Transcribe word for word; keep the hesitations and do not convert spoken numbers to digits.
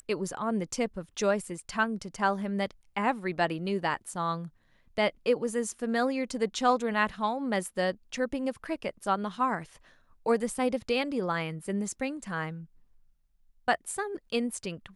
It was on the tip of Joyce's tongue to tell him that everybody knew that song, that it was as familiar to the children at home as the chirping of crickets on the hearth or the sight of dandelions in the springtime. But some instinct